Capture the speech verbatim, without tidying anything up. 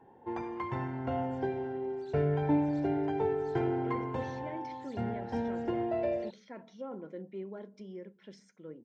Roedd gwylliaid llwyni Awstralia yn lladron oedd yn byw ar dir prysglwyn.